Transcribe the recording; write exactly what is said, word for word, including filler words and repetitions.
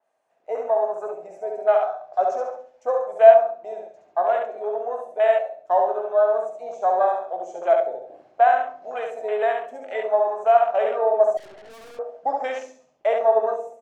El babamızın hizmetine açıp çok güzel bir ana yolumuz ve kaldırımlarımız inşallah oluşacaktır. Ben bu vesileyle tüm Elmalı'mıza hayırlı olmasını diliyorum. Bu kış Elmalı'mız